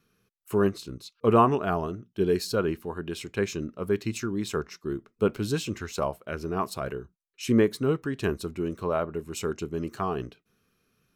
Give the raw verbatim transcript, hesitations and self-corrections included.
For instance, O'Donnell Allen did a study for her dissertation of a teacher research group, but positioned herself as an outsider. She makes no pretense of doing collaborative research of any kind.